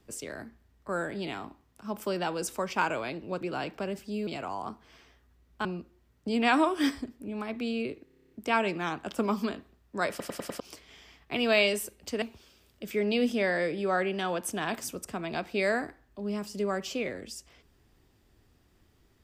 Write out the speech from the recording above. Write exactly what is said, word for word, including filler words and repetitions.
this year. Or, you know, hopefully that was foreshadowing what it'd be like. But if you at all, um, you know, you might be doubting that at the moment. Right. Anyways, today, if you're new here, you already know what's next, what's coming up here. We have to do our cheers.